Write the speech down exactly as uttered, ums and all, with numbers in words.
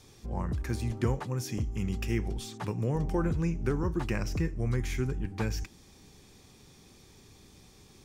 arm because you don't want to see any cables. But more importantly, the rubber gasket will make sure that your desk